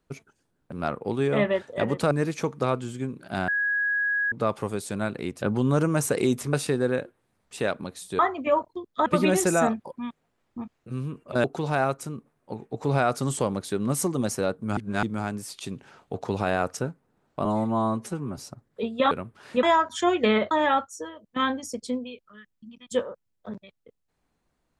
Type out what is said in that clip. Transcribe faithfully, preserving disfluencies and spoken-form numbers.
oluyor. Evet, Ya bu evet. taneleri çok daha düzgün, e, daha profesyonel eğitim. Bunların mesela eğitimel şeylere şey yapmak istiyorum. Hani bir okul Peki mesela açabilirsin. Hı, hı. hı hı, e, okul hayatın o- okul hayatını sormak istiyorum. Nasıldı mesela mühendis, bir mühendis için okul hayatı? Bana onu anlatır mısın? E, Ya, Diyorum. ya hayat şöyle hayatı mühendis için bir e, İngilizce ö- hani